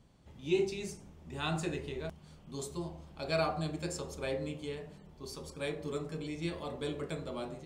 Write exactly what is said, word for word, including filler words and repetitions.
ये चीज़ ध्यान से देखिएगा। दोस्तों, अगर आपने अभी तक सब्सक्राइब नहीं किया है तो सब्सक्राइब तुरंत कर लीजिए और बेल बटन दबा दीजिए।